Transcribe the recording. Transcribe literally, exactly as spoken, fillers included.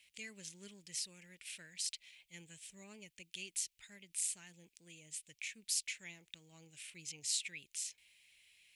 There was little disorder at first, and the throng at the gates parted silently as the troops tramped along the freezing streets.